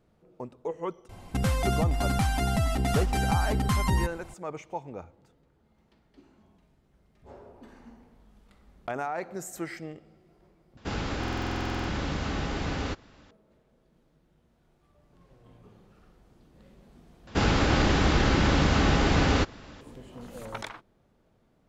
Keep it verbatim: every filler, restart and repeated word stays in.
und Uhud begonnen hat. Welches Ereignis hatten wir letztes Mal besprochen gehabt? Ein Ereignis zwischen